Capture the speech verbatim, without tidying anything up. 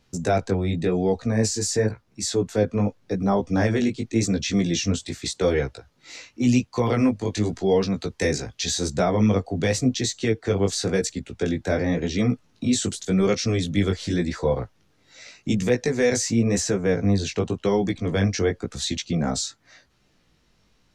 създател и идеолог на Ес Ес Ер и съответно една от най-великите и значими личности в историята. Или коренно противоположната теза, че създава мракобесническия кървав съветски тоталитарен режим и собственоръчно избива хиляди хора. И двете версии не са верни, защото той е обикновен човек като всички нас.